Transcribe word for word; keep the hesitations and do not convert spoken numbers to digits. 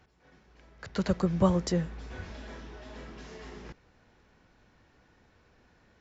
кто такой балди